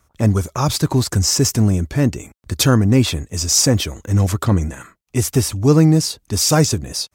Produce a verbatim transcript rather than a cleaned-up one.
And with obstacles consistently impending, determination is essential in overcoming them. It's this willingness, decisiveness,